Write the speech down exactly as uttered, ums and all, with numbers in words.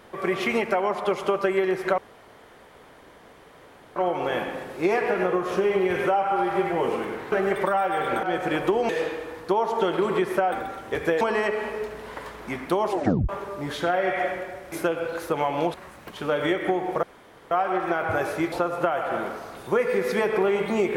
По причине того, что что-то ели скоромное. И это нарушение заповеди Божией. Это неправильно. Придумать то, что люди сами это думали, и то, что мешает к самому человеку правильно относиться к Создателю. В эти светлые дни,